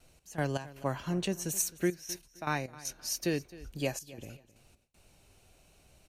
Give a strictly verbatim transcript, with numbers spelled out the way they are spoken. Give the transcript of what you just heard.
are left where hundreds of spruce fires stood yesterday.